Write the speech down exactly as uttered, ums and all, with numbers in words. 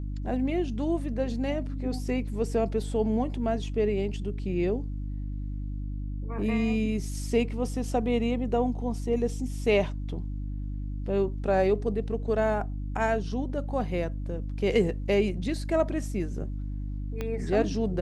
as minhas dúvidas, né? Porque eu sei que você é uma pessoa muito mais experiente do que eu e sei que você saberia me dar um conselho assim certo para eu, para eu poder procurar a ajuda correta, porque é, é disso que ela precisa, de Isso. ajuda.